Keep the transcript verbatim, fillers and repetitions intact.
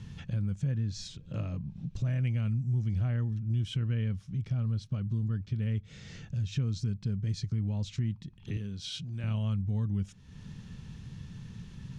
and the Fed is uh, planning on moving higher. New survey of economists by Bloomberg today uh, shows that uh, basically Wall Street is now on board with